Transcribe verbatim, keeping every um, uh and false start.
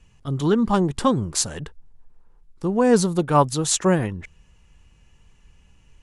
And Limpang Tung said, "The ways of the gods are strange.